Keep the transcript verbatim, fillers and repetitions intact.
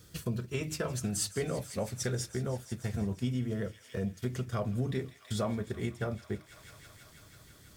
von der E T H, wir sind ein Spin-off, ein offizielles Spin-off. Die Technologie, die wir entwickelt haben, wurde zusammen mit der E T H entwickelt.